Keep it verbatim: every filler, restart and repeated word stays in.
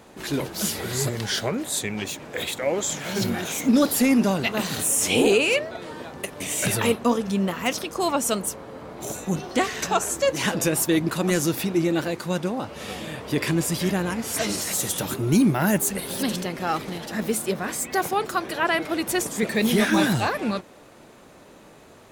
Klops sehen schon ziemlich echt aus. Nur zehn Dollar. Zehn? Für also, ein Originaltrikot, was sonst hundert kostet? Ja, deswegen kommen ja so viele hier nach Ecuador. Hier kann es sich jeder leisten. Das ist doch niemals echt. Ich denke auch nicht. Aber wisst ihr was? Davon kommt gerade ein Polizist. Wir können ihn ja. doch mal fragen.